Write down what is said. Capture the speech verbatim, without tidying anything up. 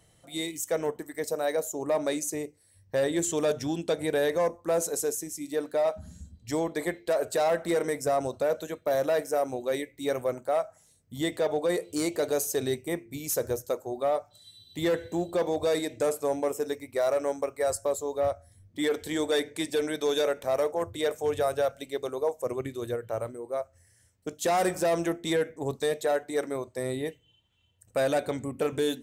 ये इसका नोटिफिकेशन आएगा सोलह मई से है, ये सोलह जून तक ये रहेगा। और प्लस एसएससी सीजीएल का जो देखिए चार टीयर में एग्जाम होता है, तो जो पहला एग्जाम होगा ये टीयर वन का, ये कब होगा, ये एक अगस्त से लेके बीस अगस्त तक होगा। टीयर टू कब होगा, ये दस नवंबर से लेके ग्यारह नवंबर के आसपास होगा। टीयर थ्री होगा इक्कीस जनवरी दो हज़ार अठारह को। टीयर फोर जहाँ जहाँ एप्लीकेबल होगा वो फरवरी दो हज़ार अठारह में होगा। तो चार एग्जाम जो टीयर होते हैं, चार टीयर में होते हैं। ये पहला कंप्यूटर बेस्ड